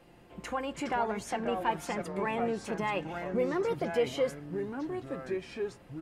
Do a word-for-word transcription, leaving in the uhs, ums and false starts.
twenty-two dollars and seventy-five cents, brand new today. Remember the dishes? Remember the dishes?